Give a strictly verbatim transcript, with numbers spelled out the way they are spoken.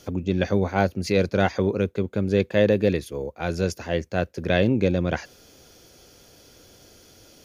أجل حوحات مسير تراح وركب كم زي كايدا جلسوا عززت حيلتات تجراين جل مرح